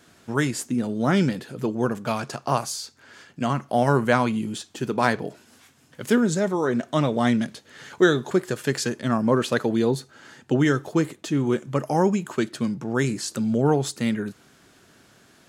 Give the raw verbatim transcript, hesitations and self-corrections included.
grace, the alignment of the Word of God to us, not our values to the Bible. If there is ever an unalignment, we are quick to fix it in our motorcycle wheels, but we are quick to, but are we quick to embrace the moral standards